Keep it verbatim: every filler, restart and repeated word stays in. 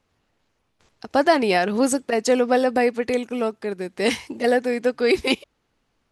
पता नहीं यार, हो सकता है। चलो वल्लभ भाई पटेल को लॉक कर देते हैं। गलत हुई तो कोई नहीं।